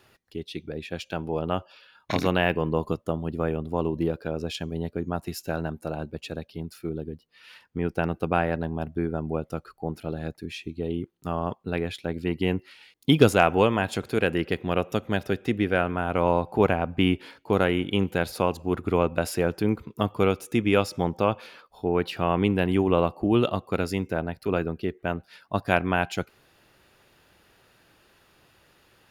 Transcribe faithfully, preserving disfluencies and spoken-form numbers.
kétségbe is estem volna. Azon elgondolkodtam, hogy vajon valódiak-e az események, hogy Matthijs Tel nem talált be csereként, főleg, hogy miután ott a Bayernnek már bőven voltak kontra lehetőségei a legesleg végén. Igazából már csak töredékek maradtak, mert hogy Tibivel már a korábbi, korai Inter Salzburgról beszéltünk, akkor ott Tibi azt mondta, hogy ha minden jól alakul, akkor az Internek tulajdonképpen akár már csak